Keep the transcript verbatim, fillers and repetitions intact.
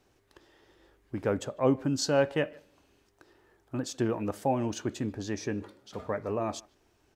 We go to open circuit, and let's do it on the final switching position. Let's operate the last